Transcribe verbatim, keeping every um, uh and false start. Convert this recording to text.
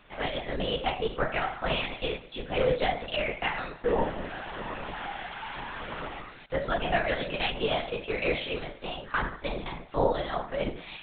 But for me, I think workout plan is to play with Judson Airs at home school. This will be a really good idea if your Airstream is staying constant and full and open.